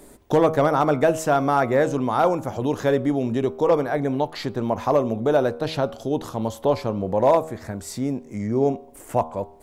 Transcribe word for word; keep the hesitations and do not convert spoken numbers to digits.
كولر كمان عمل جلسه مع جهازه المعاون في حضور خالد بيبو مدير الكره من اجل مناقشه المرحله المقبله التي تشهد خوض خمستاشر مباراه في خمسين يوم فقط.